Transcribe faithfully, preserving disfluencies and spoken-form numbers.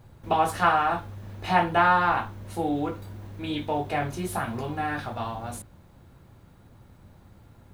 บอสคะแพนด้าฟู้ดมีโปรแกรมที่สั่งล่วงหน้าค่ะบอส